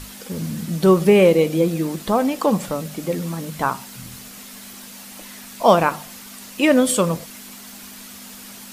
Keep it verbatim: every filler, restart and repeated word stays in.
dovere di aiuto nei confronti dell'umanità. Ora, io non sono